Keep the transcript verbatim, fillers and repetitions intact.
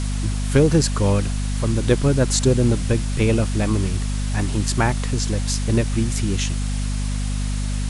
filled his gourd from the dipper that stood in the big pail of lemonade, and he smacked his lips in appreciation.